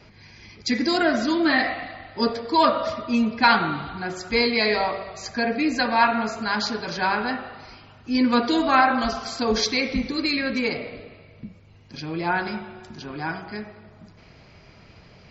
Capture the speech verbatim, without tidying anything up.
Če kdo razume, odkot in kam nas peljajo skrbi za varnost naše države in v to varnost so všteti tudi ljudje, državljani, državljanke,